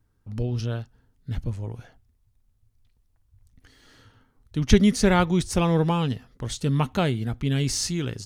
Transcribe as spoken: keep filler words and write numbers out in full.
bouře nepovoluje. Ty učedníci reagují zcela normálně. Prostě makají, napínají síly,